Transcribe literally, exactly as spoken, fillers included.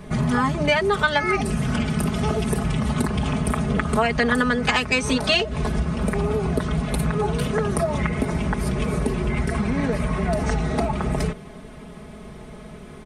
Ah, hindi anak, ang lamig. Oh, ito na naman kay kay Siki.